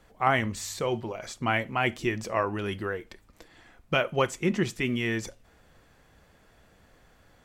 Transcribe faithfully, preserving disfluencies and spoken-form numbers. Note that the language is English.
I am so blessed. My my kids are really great. But what's interesting is